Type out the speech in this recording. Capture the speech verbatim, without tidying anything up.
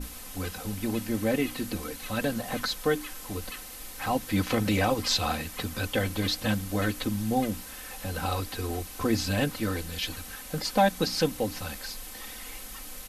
with whom you would be ready to do it. Find an expert who would help you from the outside to better understand where to move and how to present your initiative. And start with simple things.